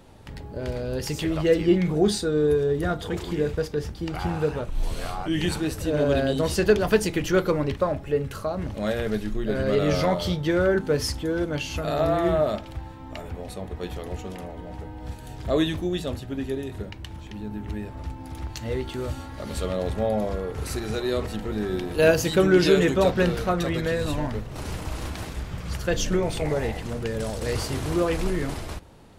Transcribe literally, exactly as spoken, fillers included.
Euh, c'est qu'il y, y a une grosse, il euh, y a un truc qui va pas se passer, qui, qui ne va pas. Euh, dans le setup, en fait, c'est que tu vois, comme on n'est pas en pleine trame, ouais, bah du coup, il y a euh, des gens qui gueulent parce que machin. Ah, ah mais bon, ça, on peut pas y faire grand chose normalement. Ah oui, du coup, oui, c'est un petit peu décalé. J'ai bien développé. Eh oui, tu vois. Ah bah ça, malheureusement, euh, c'est les aléas un petit peu des. Là, c'est comme le jeu n'est pas en pleine trame lui-même. Stretch-le, on s'en balèque. Bon, ben alors, ouais, c'est voulu et voulu. Hein.